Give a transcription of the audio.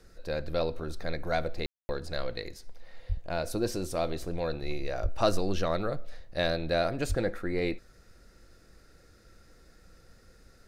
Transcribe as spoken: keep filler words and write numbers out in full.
uh, developers kind of gravitate towards nowadays. Uh, so this is obviously more in the uh, puzzle genre, and uh, I'm just going to create